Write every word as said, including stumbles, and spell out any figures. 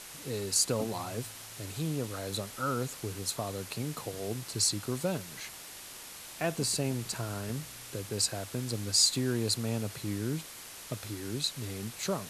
is still alive, and he arrives on Earth with his father King Cold to seek revenge. At the same time that this happens, a mysterious man appears, appears named Trunks.